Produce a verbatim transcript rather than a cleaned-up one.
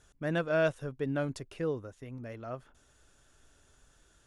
Men of Earth have been known to kill the thing they love.